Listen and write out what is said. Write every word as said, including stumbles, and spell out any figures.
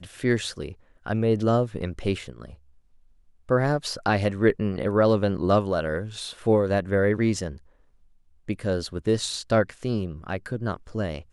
fiercely, I made love impatiently. Perhaps I had written irrelevant love letters for that very reason, because with this stark theme I could not play.